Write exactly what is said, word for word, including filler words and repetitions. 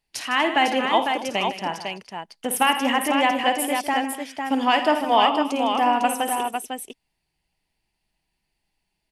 total bei dem aufgedrängt hat. Das war, die hatte ja plötzlich dann von heute auf morgen da, was weiß ich,